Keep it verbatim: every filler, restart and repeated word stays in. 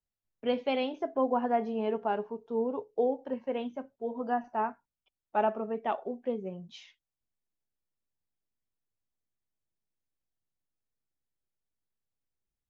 Preferência por guardar dinheiro para o futuro ou preferência por gastar para aproveitar o presente?